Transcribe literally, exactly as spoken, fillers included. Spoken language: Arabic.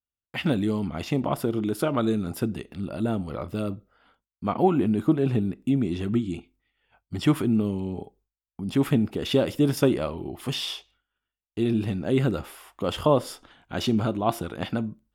إحنا اليوم عايشين بعصر اللي صعب علينا نصدق إن الآلام والعذاب معقول إنه يكون لهن قيمة إيجابية. بنشوف إنه بنشوفهن كأشياء كتير سيئة وفش إلهن أي هدف. كأشخاص عايشين بهذا العصر إحنا